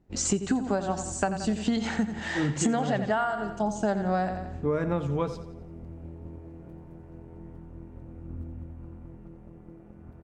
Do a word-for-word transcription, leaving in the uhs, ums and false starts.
c'est tout, quoi, genre ça me suffit. Okay, sinon, ouais. J'aime bien le temps seul, ouais. Ouais, non, je vois.